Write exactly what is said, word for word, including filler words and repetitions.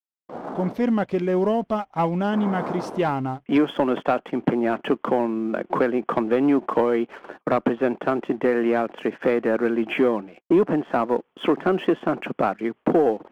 Conferma che l'Europa ha un'anima cristiana. Io sono stato impegnato con quelli convegni con i rappresentanti delle altre fedi e religioni. Io pensavo soltanto il Santo Padre può